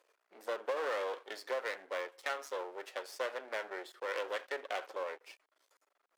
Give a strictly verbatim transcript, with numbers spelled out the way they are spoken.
The borough is governed by a council which has seven members who are elected at large.